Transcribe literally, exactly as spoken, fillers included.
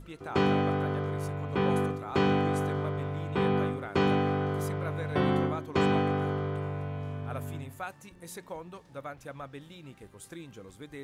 spietata la battaglia per il secondo posto tra Aldo, Mabellini e Paiuranta, che sembra aver ritrovato lo smalto perduto. Alla fine infatti è secondo davanti a Mabellini che costringe lo svedese